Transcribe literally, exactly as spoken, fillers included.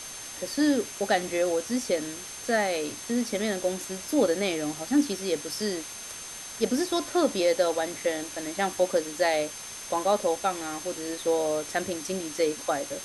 可是我感觉我之前在就是前面的公司做的内容，好像其实也不是，也不是说特别的完全可能像 focus 在广告投放啊，或者是说产品经理这一块的。